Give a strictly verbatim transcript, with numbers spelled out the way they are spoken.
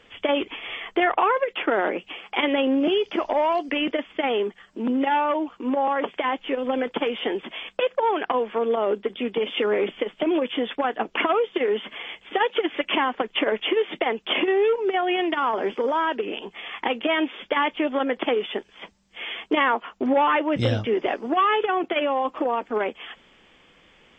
state, they're arbitrary, and they need to all be the same. No more statute of limitations. It won't overload the judiciary system, which is what opposers, such as the Catholic Church, who spent two million dollars lobbying against statute of limitations. Now, why would yeah. they do that? Why don't they all cooperate?